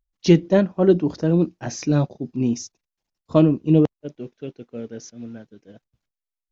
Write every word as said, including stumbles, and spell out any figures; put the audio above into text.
جدا حال دخترمون اصلا خوب نیست. خانم اینو ببر دکتر تا کار دستمون نداده.